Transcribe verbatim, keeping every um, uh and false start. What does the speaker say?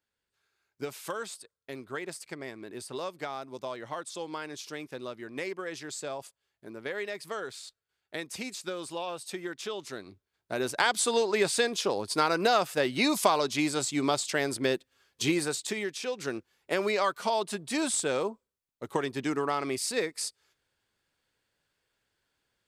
The first and greatest commandment is to love God with all your heart, soul, mind, and strength, and love your neighbor as yourself. In the very next verse, and teach those laws to your children. That is absolutely essential. It's not enough that you follow Jesus. You must transmit Jesus to your children. And we are called to do so, according to Deuteronomy six,